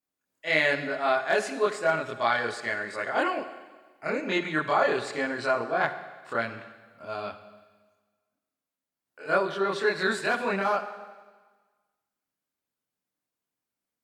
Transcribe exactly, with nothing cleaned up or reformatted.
And uh, as he looks down at the bioscanner, he's like, I don't, I think maybe your bioscanner's out of whack, friend. Uh, that looks real strange. There's definitely not